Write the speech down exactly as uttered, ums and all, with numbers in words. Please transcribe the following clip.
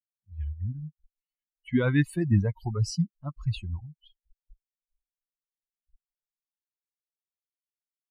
virgule, tu avais fait des acrobaties impressionnantes.